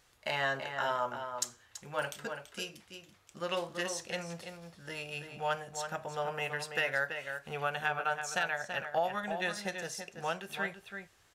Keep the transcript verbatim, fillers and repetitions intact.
and um, you want to put the, the little disc in, in the one that's a couple millimeters bigger, and you want to have it on center, and all we're going to do is hit this one to three